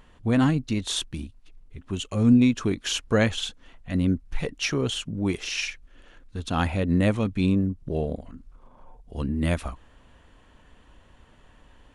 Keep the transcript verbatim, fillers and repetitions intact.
When I did speak, it was only to express an impetuous wish that I had never been born, or never